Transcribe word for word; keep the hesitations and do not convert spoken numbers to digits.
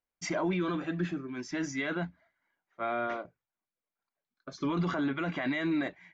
قوي وانا ما بحبش الرومانسيه الزياده. ف اصل برضه خلي بالك يعني ان